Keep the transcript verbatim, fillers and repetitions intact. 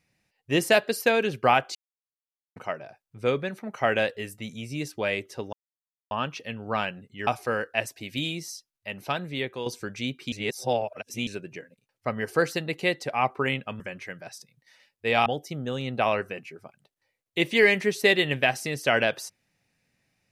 This episode is brought to you by Carta. Vauban from Carta is the easiest way to launch and run your offer S P Vs and fund vehicles for G Ps of the journey. From your first syndicate to operating a venture investing, they are a multi-million dollar venture fund. If you're interested in investing in startups,